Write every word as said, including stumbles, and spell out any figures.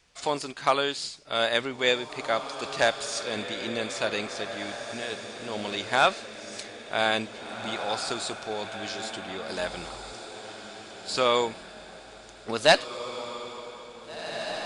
fonts and colors. Uh, everywhere we pick up the tabs and the indent settings that you normally have, and we also support Visual Studio eleven. So with that,